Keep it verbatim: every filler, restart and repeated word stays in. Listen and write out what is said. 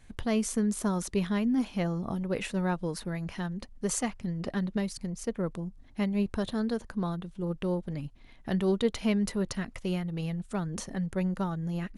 placed themselves behind the hill on which the rebels were encamped. The second and most considerable Henry put under the command of Lord Daubeney, and ordered him to attack the enemy in front and bring on the